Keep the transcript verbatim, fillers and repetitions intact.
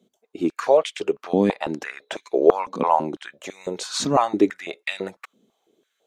He called to the boy and they took a walk along the dunes surrounding the Enclave.